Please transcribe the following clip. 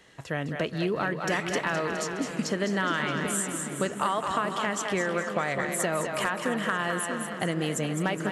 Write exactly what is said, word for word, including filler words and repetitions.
Catherine, but you are decked out to the nines with all podcast gear required. So Catherine has an amazing microphone.